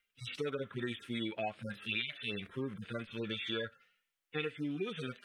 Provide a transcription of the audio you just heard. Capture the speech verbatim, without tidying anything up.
He's still going to produce for you offensively and improve defensively this year. And if you lose him, it's